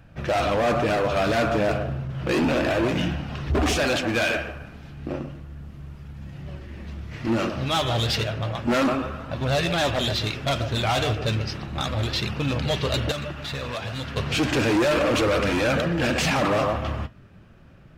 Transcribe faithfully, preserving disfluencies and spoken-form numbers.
كأخواتها وخالاتها فإن يعني مستأنس بذلك. نعم. ما ظهر له شيء المرأة. نعم. أقول هذه ما يظهر له شيء، باقة العادة والتلميذ ما ظهر له شيء، كله مطر الدم شيء واحد مطلق. ستة أيام أو سبعة أيام تتحرى